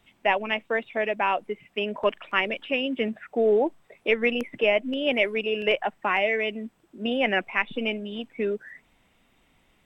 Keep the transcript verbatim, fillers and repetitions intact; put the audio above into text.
that when I first heard about this thing called climate change in school, it really scared me, and it really lit a fire in me and a passion in me to